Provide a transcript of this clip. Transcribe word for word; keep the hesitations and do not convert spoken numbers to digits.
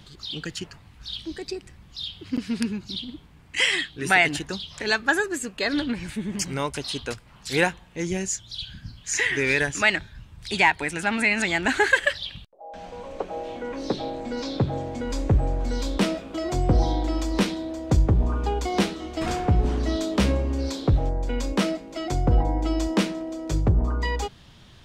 Un cachito. Un cachito. ¿Listo, bueno, cachito? Te la pasas besuqueándome. No, cachito. Mira, ella es. De veras. Bueno, y ya, pues les vamos a ir enseñando.